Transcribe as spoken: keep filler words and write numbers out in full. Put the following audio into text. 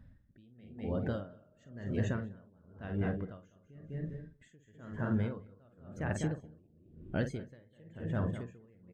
比美国的圣诞节上映大约不到十天。事实上，它没有得到什么假期的红利，而且在宣传上确实我也没